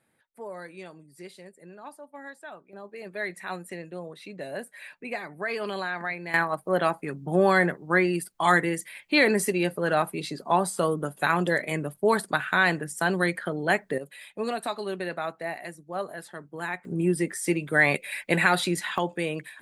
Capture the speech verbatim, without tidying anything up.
for, you know, musicians and then also for herself, you know, being very talented and doing what she does. We got Rae on the line right now, a Philadelphia born, raised artist here in the city of Philadelphia. She's also the founder and the force behind the Sunray Collective. And we're going to talk a little bit about that, as well as her Black Music City grant and how she's helping